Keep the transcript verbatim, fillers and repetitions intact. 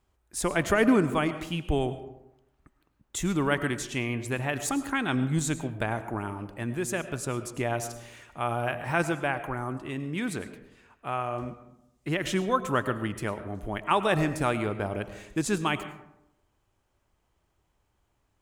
So I tried to invite people to the Record Exchange that had some kind of musical background, and this episode's guest uh, has a background in music. Um, he actually worked record retail at one point. I'll let him tell you about it. This is Mike.